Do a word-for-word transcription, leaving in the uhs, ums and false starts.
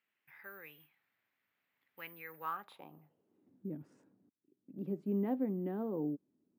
hurry when you're watching. Yes. Because you never know